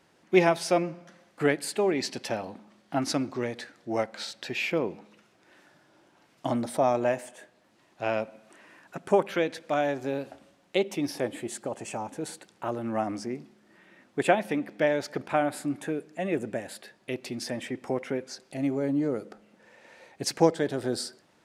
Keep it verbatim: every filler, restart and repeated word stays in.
We have some great stories to tell and some great works to show. On the far left, uh, a portrait by the eighteenth century Scottish artist Allan Ramsay, which I think bears comparison to any of the best eighteenth century portraits anywhere in Europe. It's a portrait of his